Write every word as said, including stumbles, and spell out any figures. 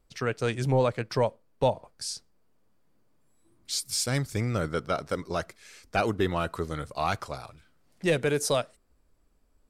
directly is more like a drop box. It's the same thing though. That that, that like that would be my equivalent of iCloud. Yeah, but it's like